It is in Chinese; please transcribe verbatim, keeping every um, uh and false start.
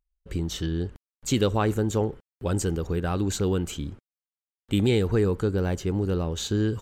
品质，记得花一分钟完整的回答入社问题。里面也会有各个来节目的老师